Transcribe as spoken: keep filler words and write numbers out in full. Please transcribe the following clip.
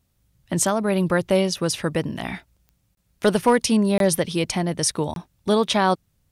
and celebrating birthdays was forbidden there. For the fourteen years that he attended the school, Littlechild